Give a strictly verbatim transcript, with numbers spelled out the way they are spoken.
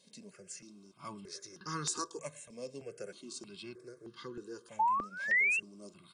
مئتين وخمسين عون جديد. نحن نستحقوا أكثر، هذوما تراخيص اللي جاتنا، وبحول الله قاعدين نحضروا في المناظرة.